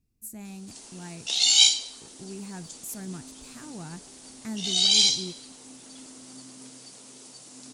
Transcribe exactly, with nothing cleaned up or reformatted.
saying, like, we have so much power, and the way that we